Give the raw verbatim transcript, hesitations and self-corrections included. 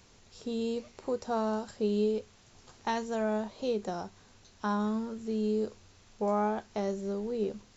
He put his other hand on the wall as well.